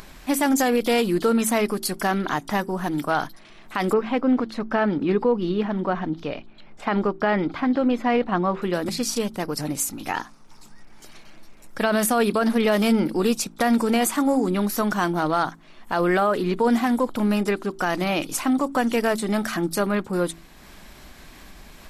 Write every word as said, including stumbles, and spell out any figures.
해상자위대 유도미사일 구축함 아타구함과 한국 해군 구축함 율곡이이함과 함께 삼국 간 탄도미사일 방어 훈련을 실시했다고 전했습니다. 그러면서 이번 훈련은 우리 집단군의 상호 운용성 강화와 아울러 일본, 한국 동맹들국 간의 삼국 관계가 주는 강점을 보여주